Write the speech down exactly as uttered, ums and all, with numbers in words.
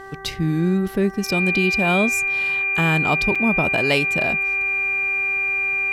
too focused on the details, and I'll talk more about that later.